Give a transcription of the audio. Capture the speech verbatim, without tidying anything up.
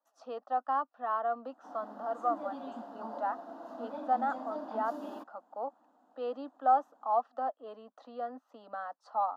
क्षेत्रका प्रारम्भिक सन्दर्भमध्ये एउटा एकजना अज्ञात लेखकको पेरिप्लस अफ द एरिथ्रियन सीमा छ।